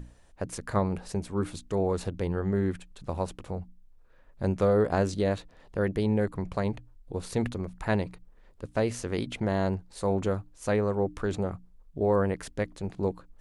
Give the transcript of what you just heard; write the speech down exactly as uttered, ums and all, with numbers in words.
had succumbed since Rufus Dawes had been removed to the hospital, and though as yet there had been no complaint or symptom of panic, the face of each man, soldier, sailor or prisoner wore an expectant look